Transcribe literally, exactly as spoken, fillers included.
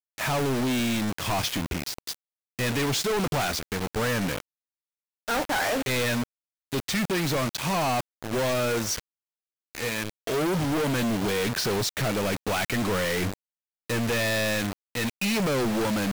Halloween costume pieces. And they were still in the plastic. They were brand new. Okay. And the two things on top was an old woman wig, so it was kind of like black and gray, and then an emo woman